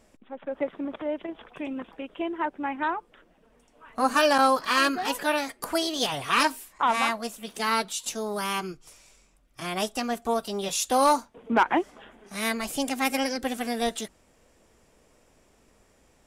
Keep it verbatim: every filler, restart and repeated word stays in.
Tesco customer service, Katrina speaking. How can I help? Oh, hello. Um, I've got a query I have uh, with regards to um an item I've bought in your store. Right. Um, I think I've had a little bit of an allergic